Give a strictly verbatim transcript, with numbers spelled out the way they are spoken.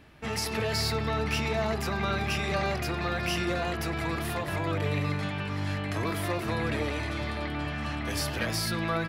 Espresso macchiato, macchiato, macchiato, por favore, por favore. Espresso macchiato.